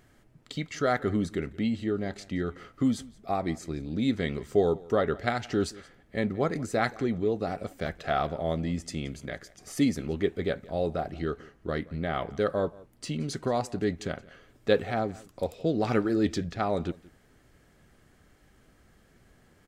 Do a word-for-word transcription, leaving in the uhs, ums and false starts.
keep track of who's going to be here next year, who's obviously leaving for brighter pastures, and what exactly will that effect have on these teams next season. We'll get, again, all of that here right now. There are teams across the Big Ten that have a whole lot of really talented